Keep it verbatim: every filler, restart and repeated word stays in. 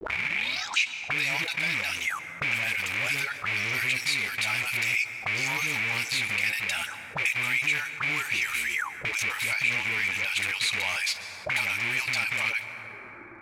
They all depend on you. No matter the weather, emergency, or time of day, you're the ones who get it done. At Grainger, we're here for you with professional-grade industrial supplies. Count on real-time product